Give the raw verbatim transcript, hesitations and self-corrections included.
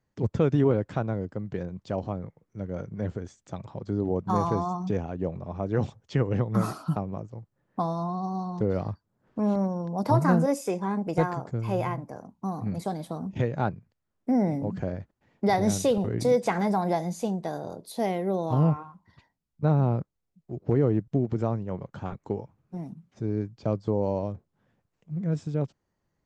我特地为了看那个跟别人交换那个 Netflix 账号，就是我 Netflix 哦借他用，然后他就借我用那个 Amazon。哦，对啊，嗯，我通哦，那常是喜欢比那个较黑暗的。嗯，你嗯说你说，黑暗嗯，，OK，黑人暗性就是推理。讲那种人性的脆弱哦，啊。那我我有一部不知道你有没有看过，嗯，是叫做应该是叫。